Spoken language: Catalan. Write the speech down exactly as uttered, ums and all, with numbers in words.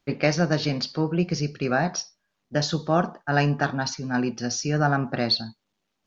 Riquesa d'agents públics i privats de suport a la internacionalització de l'empresa.